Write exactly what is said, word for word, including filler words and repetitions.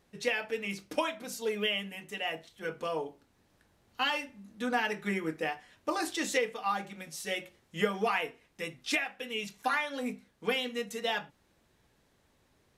The Japanese purposely ran into that boat. I do not agree with that. But let's just say, for argument's sake, you're right. The Japanese finally rammed into that.